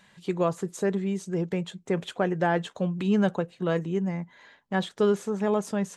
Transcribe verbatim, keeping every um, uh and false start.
que gosta de serviço, de repente o tempo de qualidade combina com aquilo ali, né. Eu acho que todas essas relações